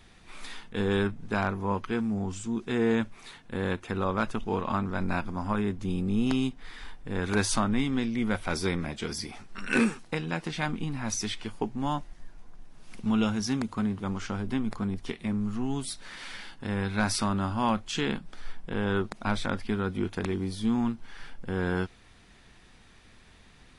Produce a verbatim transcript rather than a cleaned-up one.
در واقع موضوع تلاوت قرآن و نغمه های دینی، رسانه ملی و فضای مجازی. علتش هم این هستش که خب ما ملاحظه میکنید و مشاهده میکنید که امروز رسانه ها، چه عرض شود که رادیو تلویزیون،